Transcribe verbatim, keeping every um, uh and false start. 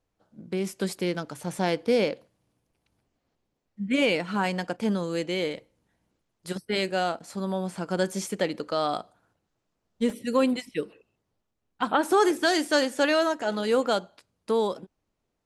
ベースとしてなんか支えて、で、はい、なんか手の上で女性がそのまま逆立ちしてたりとか、いや、すごいんですよ。あ、あ、そうです、そうです、そうです。それはなんかあの、ヨガと、